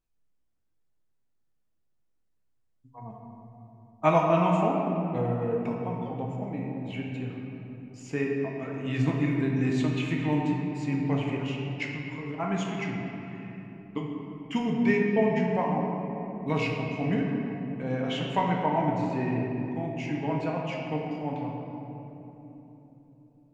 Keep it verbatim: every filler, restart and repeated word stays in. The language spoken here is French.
Voilà. Alors, un enfant, euh, t'as pas encore d'enfant, mais je vais te dire, c'est, euh, ils ont, ils- les scientifiques l'ont dit, c'est une page vierge. Tu peux programmer ce que tu veux. Donc, tout dépend du parent. Là, je comprends mieux. Euh, à chaque fois, mes parents me disaient, quand tu grandiras, tu comprendras.